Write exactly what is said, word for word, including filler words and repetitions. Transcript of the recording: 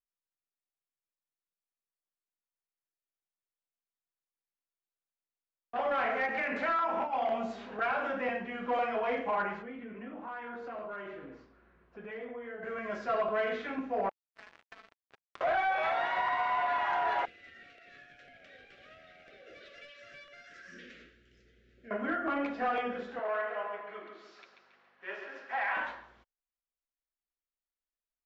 All right, at Gentile Homes, rather than do going away parties, we do new hire celebrations. Today we are doing a celebration for and we're going to tell you the story of the goose. This is Pat.